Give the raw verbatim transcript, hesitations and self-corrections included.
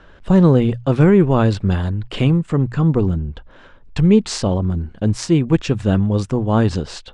Finally, a very wise man came from Cumberland to meet Solomon and see which of them was the wisest.